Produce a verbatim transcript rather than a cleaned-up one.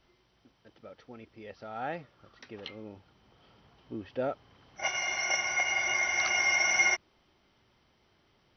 That's about twenty P S I. Let's give it a little boost up.